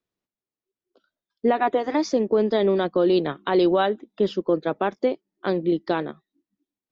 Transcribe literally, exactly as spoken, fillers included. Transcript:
La catedral se encuentra en una colina, al igual que su contraparte anglicana.